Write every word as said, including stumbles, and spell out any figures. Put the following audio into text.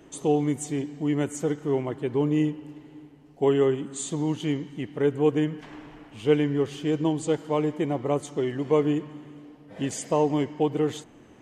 stolnici u ime Crkve u Makedoniji, kojoj služim i predvodim, želim još jednom zahvaliti na bratskoj ljubavi i stalnoj podršci